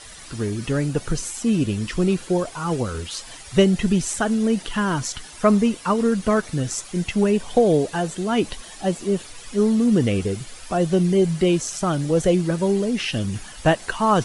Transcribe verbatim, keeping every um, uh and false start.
through during the preceding twenty-four hours, then to be suddenly cast from the outer darkness into a whole as light as if illuminated by the midday sun was a revelation that caused